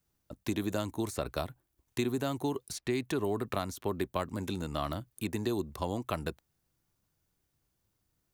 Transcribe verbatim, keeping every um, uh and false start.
തിരുവിതാംകൂർ സർക്കാർ, Thiruvithamkoor state road transport ഡിപ്പാർട്ട്മെന്റിൽ നിന്നാണ് ഇതിന്റെ ഉദ്ഭവം കണ്ടെത്തിയത്.